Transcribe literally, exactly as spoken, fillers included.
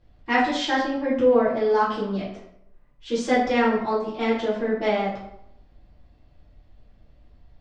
After shutting her door and locking it, she sat down on the edge of her bed.